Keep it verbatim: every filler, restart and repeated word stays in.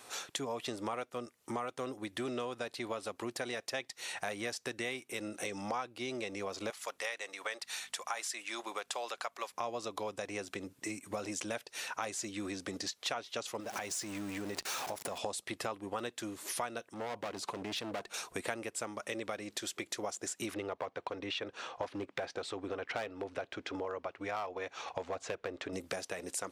Two Oceans Marathon. Marathon. We do know that he was uh, brutally attacked uh, yesterday in a mugging, and he was left for dead, and he went to I C U. We were told a couple of hours ago that he has been, he, well, he's left I C U. He's been discharged just from the I C U unit of the hospital. We wanted to find out more about his condition, but we can't get some anybody to speak to us this evening about the condition of Nick Bester, so we're going to try and move that to tomorrow. But we are aware of what's happened to Nick Bester, and it's something